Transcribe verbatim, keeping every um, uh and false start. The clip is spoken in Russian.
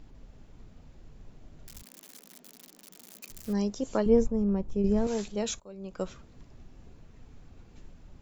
найти полезные материалы для школьников